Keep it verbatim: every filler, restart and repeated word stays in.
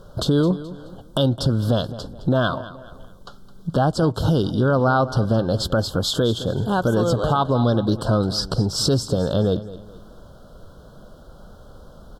Two, and to vent. Now, that's okay. You're allowed to vent and express frustration. Absolutely. But it's a problem when it becomes consistent and it